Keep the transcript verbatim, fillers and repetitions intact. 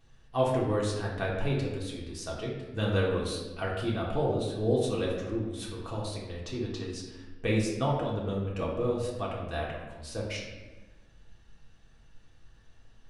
Afterwards, Antipater pursued this subject. Then there was Archinapolus, who also left rules for casting nativities based not on the moment of birth but on that of conception.